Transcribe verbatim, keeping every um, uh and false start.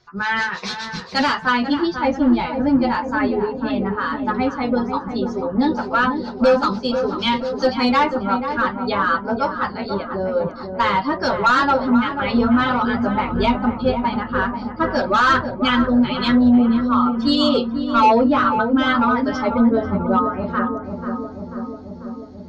มากระดาษทรายที่พี่ใช้ส่วนใหญ่ก็เป็นกระดาษทรายยูรีเทนนะคะจะให้ใช้เบอร์สองสี่ศูนย์เนื่องจากว่าเบอร์สองสี่ศูนย์เนี่ยจะใช้ได้สำหรับขัดหยาบแล้วก็ขัดละเอียดเลยแต่ถ้าเกิดว่าเราทำงานไม้เยอะมากเราอาจจะแบ่งแยกประเภทไปนะคะถ้าเกิดว่างานตรงไหนเนี่ยมีมูลขอบที่เขาหยาบมากๆเราอาจจะใช้เป็นเบอร์หนึ่งร้อยค่ะ